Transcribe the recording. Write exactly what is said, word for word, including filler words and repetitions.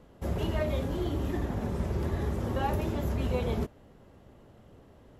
Bigger than me. The garbage was bigger than me.